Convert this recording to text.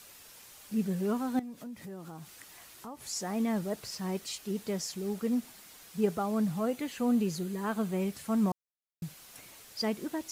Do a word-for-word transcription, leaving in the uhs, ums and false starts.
Liebe Hörerinnen und Hörer, auf seiner Website steht der Slogan: Wir bauen heute schon die solare Welt von morgen. Seit über